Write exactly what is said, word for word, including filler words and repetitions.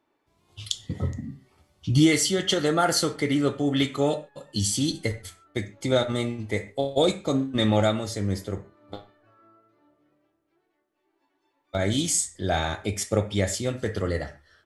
dieciocho de marzo, querido público, y sí, efectivamente, hoy conmemoramos en nuestro país la expropiación petrolera.